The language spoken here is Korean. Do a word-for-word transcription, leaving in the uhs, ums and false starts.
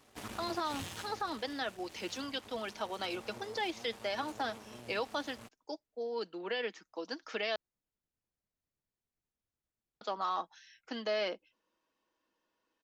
항상 항상 맨날 뭐 대중교통을 타거나 이렇게 혼자 있을 때 항상 에어팟을 꽂고 노래를 듣거든. 그래야 잖아. 근데